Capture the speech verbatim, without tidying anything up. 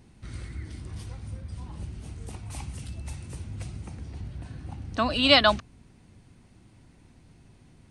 Don't eat it. Don't.